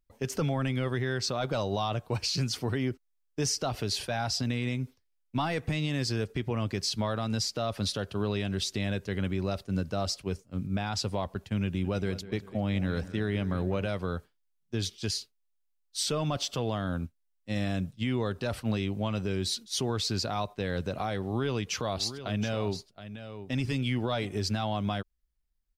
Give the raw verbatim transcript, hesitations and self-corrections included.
It's the morning over here, so I've got a lot of questions for you. This stuff is fascinating. My opinion is that if people don't get smart on this stuff and start to really understand it, they're going to be left in the dust with a massive opportunity, whether it's Bitcoin or Ethereum or whatever. There's just so much to learn, and you are definitely one of those sources out there that I really trust. Really I know, trust. I know anything you write is now on my